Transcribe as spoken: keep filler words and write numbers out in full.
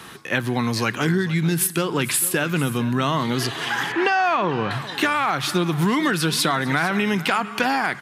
everyone was like, I heard you misspelled like seven of them wrong. I was like, no, gosh, the, the rumors are starting and I haven't even got back.